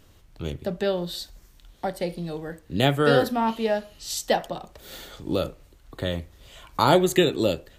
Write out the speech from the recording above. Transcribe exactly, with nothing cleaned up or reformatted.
Maybe. The Bills are taking over. Never. Bills Mafia, step up. Look, okay. I was going to... Look,